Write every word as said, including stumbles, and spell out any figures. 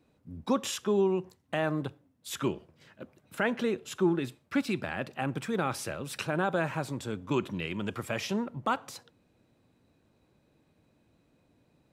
good school and school. Uh, frankly, school is pretty bad, and between ourselves, Clanabba hasn't a good name in the profession, but